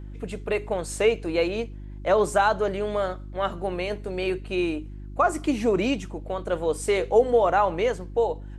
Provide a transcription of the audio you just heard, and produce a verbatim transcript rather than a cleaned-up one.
tipo de preconceito, e aí é usado ali uma, um argumento meio que quase que jurídico contra você, ou moral mesmo. Pô,